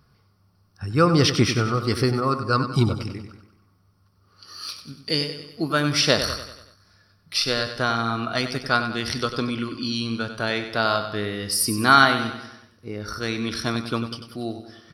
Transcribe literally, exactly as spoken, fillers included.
היום יש כישלונות יפים מאוד גם עם הכלים. ובהמשך, כשאתה היית כאן ביחידות המילואים ואתה היית בסיני אחרי מלחמת יום כיפור,